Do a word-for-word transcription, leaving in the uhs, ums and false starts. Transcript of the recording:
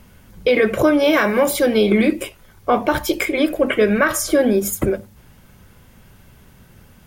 est le premier à mentionner Luc, en particulier contre le marcionisme.